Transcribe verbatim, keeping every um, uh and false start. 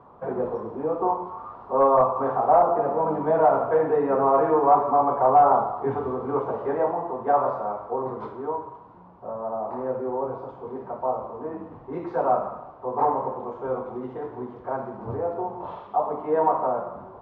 Για το βιβλίο του. Uh, με χαρά, την επόμενη μέρα, πέντε Ιανουαρίου, αν θυμάμαι καλά, ήρθε το βιβλίο στα χέρια μου, το διάβασα όλο το βιβλίο. Uh, Μία-δύο ώρες ασχολήθηκα πάρα πολύ. Ήξερα τον δρόμο του ποδοσφαίρου που είχε, που είχε κάνει την πορεία του. Από εκεί έμαθα